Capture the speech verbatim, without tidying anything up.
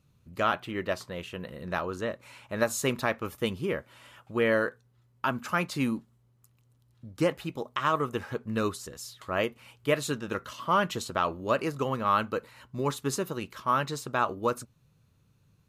got to your destination, and that was it. And that's the same type of thing here, where I'm trying to get people out of their hypnosis, right? Get it so that they're conscious about what is going on, but more specifically, conscious about what's